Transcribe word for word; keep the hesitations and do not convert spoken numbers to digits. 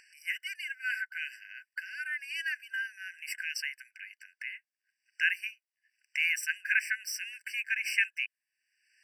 यदि निर्वाहकाः कारणेन विना मां निष्कासयितुं प्रयतन्ते तर्हि ते सङ्घर्षं सम्मुखीकरिष्यन्ति।